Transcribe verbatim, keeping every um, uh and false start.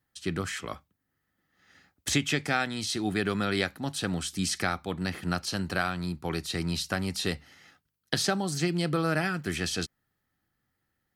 došlo. Při čekání si uvědomil, jak moc se mu stýská podnech na centrální policejní stanici. Samozřejmě byl rád, že se